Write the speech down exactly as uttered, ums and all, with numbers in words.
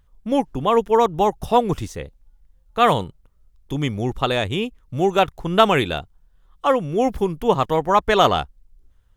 মোৰ তোমাৰ ওপৰত বৰ খং উঠিছে কাৰণ তুমি মোৰ ফালে আহি মোৰ গাত খুণ্ডা মাৰিলা আৰু মোৰ ফোনটো হাতৰ পৰা পেলালা।